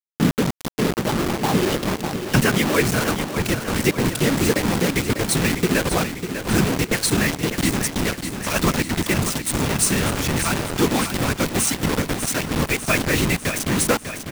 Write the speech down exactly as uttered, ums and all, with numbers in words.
Interdit-moi et interdit-moi et vous avez demandé avec des personnalités de la droite, vraiment des personnalités qui disent qu'il y a dans la droite républicaine, c'est souvent c'est un général de moi qui n'aurait pas de messie, qui n'aurait pas de ça, qui n'aurait pas imaginé faire ce que ça.